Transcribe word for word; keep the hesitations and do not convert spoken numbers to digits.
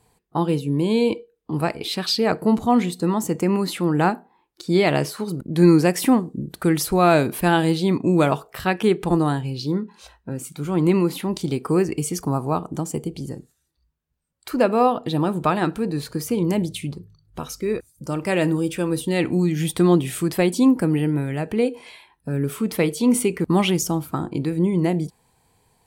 En résumé, on va chercher à comprendre justement cette émotion-là qui est à la source de nos actions, que ce soit faire un régime ou alors craquer pendant un régime, euh, c'est toujours une émotion qui les cause et c'est ce qu'on va voir dans cet épisode. Tout d'abord, j'aimerais vous parler un peu de ce que c'est une habitude, parce que dans le cas de la nourriture émotionnelle ou justement du food fighting, comme j'aime l'appeler, euh, le food fighting, c'est que manger sans faim est devenu une habitude.